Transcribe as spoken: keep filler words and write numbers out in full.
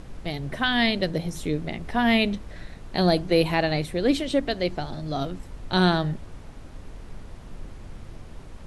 mankind and the history of mankind, and like they had a nice relationship and they fell in love. Um